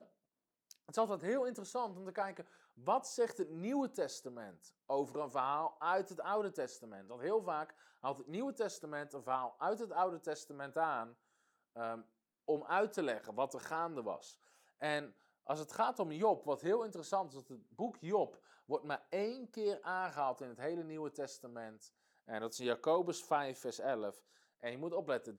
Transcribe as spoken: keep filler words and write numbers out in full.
Het is altijd heel interessant om te kijken, wat zegt het Nieuwe Testament over een verhaal uit het Oude Testament? Want heel vaak haalt het Nieuwe Testament een verhaal uit het Oude Testament aan um, om uit te leggen wat er gaande was. En als het gaat om Job, wat heel interessant is, dat het boek Job wordt maar één keer aangehaald in het hele Nieuwe Testament. En dat is in Jacobus vijf vers elf. En je moet opletten,